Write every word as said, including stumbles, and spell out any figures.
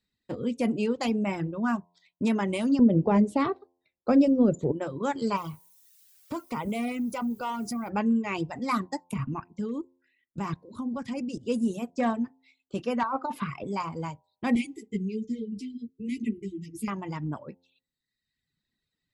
Nữ chân yếu tay mềm, đúng không? Nhưng mà nếu như mình quan sát, có những người phụ nữ là thức cả đêm chăm con, xong rồi ban ngày vẫn làm tất cả mọi thứ và cũng không có thấy bị cái gì hết trơn á. Thì cái đó có phải là là nó đến từ tình yêu thương chứ nếu bình thường làm sao mà làm nổi.